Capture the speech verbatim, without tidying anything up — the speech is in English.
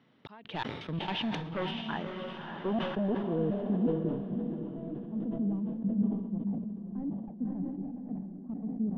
Podcast from Washington Post Live.